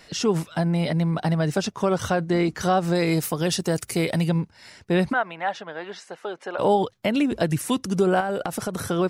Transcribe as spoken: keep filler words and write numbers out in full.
שוב, אני, אני, אני מעדיפה שכל אחד יקרא ויפרש את זה, כי אני גם באמת מאמינה שמרגע שספר יוצא לאור, אין לי עדיפות גדולה על אף אחד אחר